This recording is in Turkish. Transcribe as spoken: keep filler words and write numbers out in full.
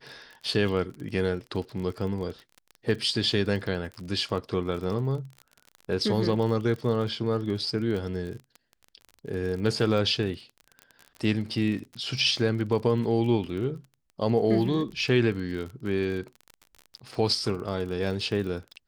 Şey var, genel toplumda kanı var. Hep işte şeyden kaynaklı, dış faktörlerden ama e, Hı son hı. zamanlarda yapılan araştırmalar gösteriyor hani e, mesela şey diyelim ki suç işleyen bir babanın oğlu oluyor ama Hı hı. oğlu şeyle büyüyor ve foster aile yani şeyle